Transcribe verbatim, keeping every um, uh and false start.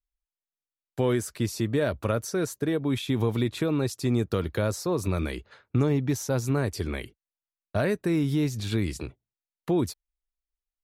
Поиски себя — процесс, требующий вовлеченности не только осознанной, но и бессознательной. А это и есть жизнь. Путь,